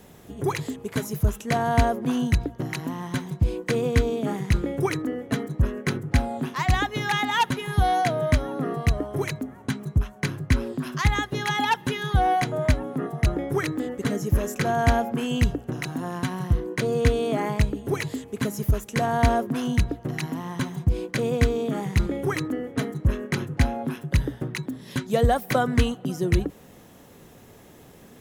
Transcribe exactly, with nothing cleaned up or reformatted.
Because you first loved me. Ah, yeah. I love you, I love you. Oh. I love you, I love you. Oh. Because you first loved me. Ah, yeah. Because you first loved me. Ah, yeah. Your love for me is a real.